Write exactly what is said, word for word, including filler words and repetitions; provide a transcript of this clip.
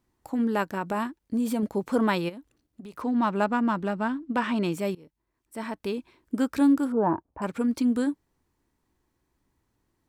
खमला गाबआ निजोमखौ फोरमायो, बिखौ माब्लाबा माब्लाबा बाहायनाय जायो, जाहाते गोख्रों गोहोआ फारफ्रोमथिंबो